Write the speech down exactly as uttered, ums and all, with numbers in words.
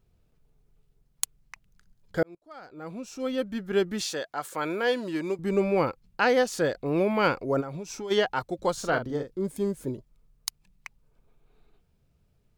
Kankwa na husuo ye bibire bi hye afannan mienu binom a ayese nwoma a wona husuo ye akokosrade mfimfini.